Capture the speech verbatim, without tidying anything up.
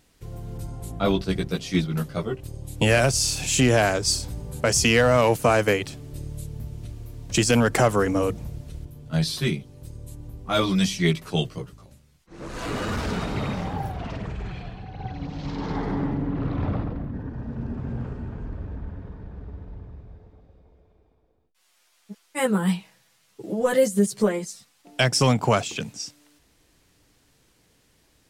I will take it that she's been recovered? Yes, she has. By Sierra zero five eight. She's in recovery mode. I see. I will initiate Cole Protocol. Where am I? What is this place? Excellent questions.